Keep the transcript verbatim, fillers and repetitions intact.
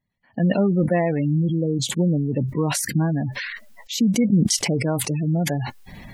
an overbearing middle-aged woman with a brusque manner. She didn't take after her mother.